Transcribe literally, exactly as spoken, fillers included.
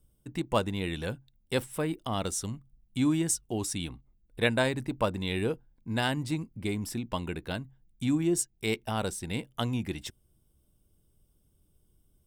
രണ്ടായിരത്തി പതിനേഴില് എഫ്ഐആർഎസും യുഎസ്ഒസിയും രണ്ടായിരത്തി പതിനേഴ് നാൻജിങ് ഗെയിംസിൽ പങ്കെടുക്കാൻ യുഎസ്എആർഎസിനെ അംഗീകരിച്ചു.